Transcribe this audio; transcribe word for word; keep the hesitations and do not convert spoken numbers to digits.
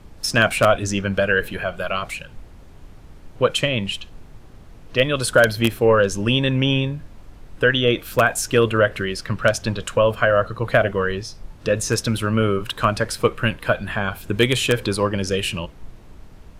Snapshot is even better if you have that option. What changed? Daniel describes v four as lean and mean, thirty-eight flat skill directories compressed into twelve hierarchical categories, dead systems removed, context footprint cut in half. The biggest shift is organizational.